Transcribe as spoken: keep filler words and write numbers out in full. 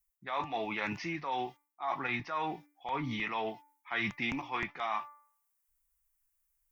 有無人知道鴨脷洲海怡路係點去㗎？